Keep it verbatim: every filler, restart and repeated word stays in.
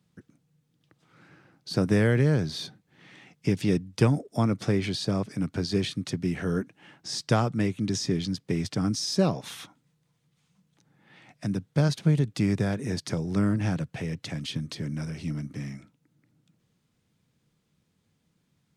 So there it is. If you don't want to place yourself in a position to be hurt, stop making decisions based on self. And the best way to do that is to learn how to pay attention to another human being.